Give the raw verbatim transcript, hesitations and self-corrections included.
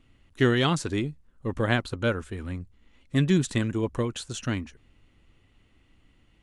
Curiosity, or perhaps a better feeling, induced him to approach the stranger.